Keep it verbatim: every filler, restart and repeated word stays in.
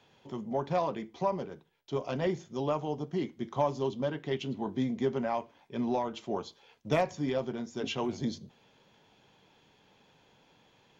of mortality plummeted to an eighth the level of the peak because those medications were being given out in large force. That's the evidence that shows these